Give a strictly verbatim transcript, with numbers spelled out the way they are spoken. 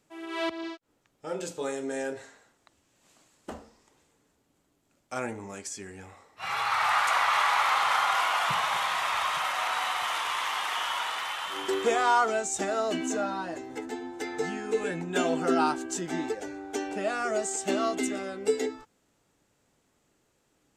I'm just playing, man. I don't even like cereal. Paris Hilton, you know her off T V. Paris Hilton.